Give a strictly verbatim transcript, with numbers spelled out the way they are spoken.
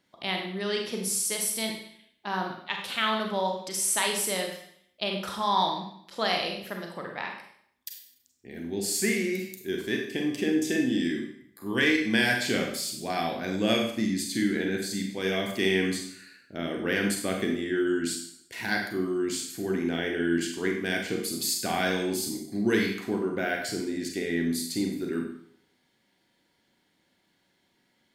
and really consistent, um, accountable, decisive, and calm play from the quarterback. And we'll see if it can continue. Great matchups. Wow, I love these two N F C playoff games. Uh, Rams, Buccaneers, Packers, forty-niners. Great matchups of styles. Some great quarterbacks in these games. Teams that are